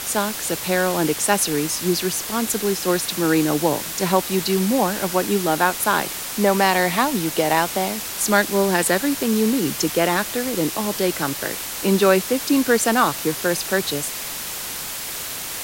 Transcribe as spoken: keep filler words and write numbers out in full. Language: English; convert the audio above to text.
Socks, apparel, and accessories use responsibly sourced merino wool to help you do more of what you love outside. No matter how you get out there, Smartwool has everything you need to get after it in all-day comfort. Enjoy fifteen percent off your first purchase